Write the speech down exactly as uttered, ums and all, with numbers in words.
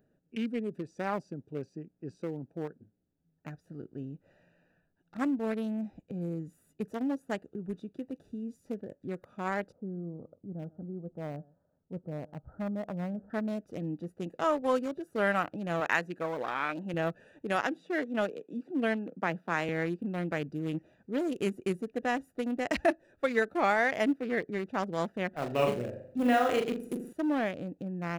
even if it sounds simplistic, is so important. Absolutely. Onboarding is, it's almost like, would you give the keys to the, your car to, you know, somebody with a with a, a permit, a learning permit, and just think, oh, well, you'll just learn, on, you know, as you go along, you know, you know, I'm sure, you know, you can learn by fire, you can learn by doing. Really, is is it the best thing that for your car and for your, your child's welfare? I love that. You know, it, it's, it's similar in, in that